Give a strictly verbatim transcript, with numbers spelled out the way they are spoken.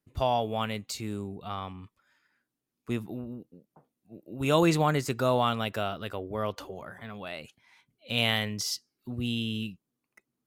Paul wanted to. Um, we've we always wanted to go on like a like a world tour in a way, and we